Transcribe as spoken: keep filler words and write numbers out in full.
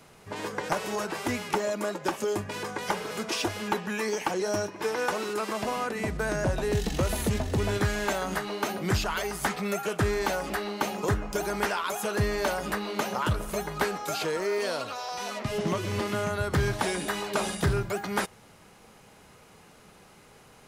هتودي الجمال ده فين؟ حبك شقلب لي حياتي، ولا نهاري بالي بس تكون ليا، مش عايزك نكدية، قطة جميلة عسلية، عارفك بنت شقية، مجنون انا بيكي تحت البيت.